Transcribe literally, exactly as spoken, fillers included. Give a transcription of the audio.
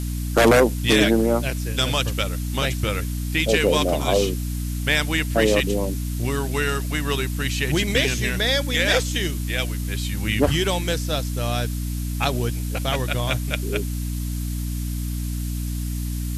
Hello? Can yeah, you hear me now? That's it. No, that's much perfect. better. Much Thanks. better. D J, okay, welcome no, to the show. Man, we appreciate you. We're we're we really appreciate we you being here. We miss you, man. We yeah. miss you. Yeah, we miss you. We You don't miss us, though. I I wouldn't if I were gone.